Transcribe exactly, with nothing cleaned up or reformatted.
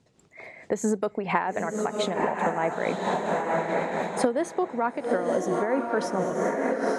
This is a book we have in our collection at Walter Library. So this book, Rocket Girl, is a very personal book.